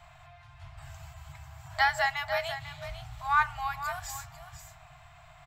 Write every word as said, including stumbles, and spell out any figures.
Does anybody want more juice?